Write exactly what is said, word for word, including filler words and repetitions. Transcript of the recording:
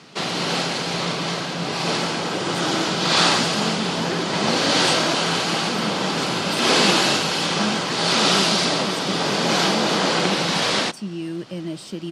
To you in a shitty